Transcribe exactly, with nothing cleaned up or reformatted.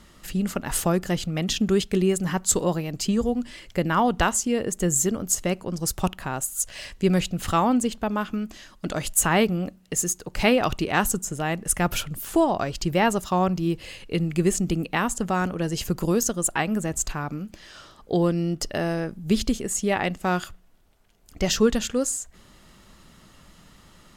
von erfolgreichen Menschen durchgelesen hat zur Orientierung. Genau das hier ist der Sinn und Zweck unseres Podcasts. Wir möchten Frauen sichtbar machen und euch zeigen, es ist okay, auch die Erste zu sein. Es gab schon vor euch diverse Frauen, die in gewissen Dingen Erste waren oder sich für Größeres eingesetzt haben. Und äh, wichtig ist hier einfach der Schulterschluss.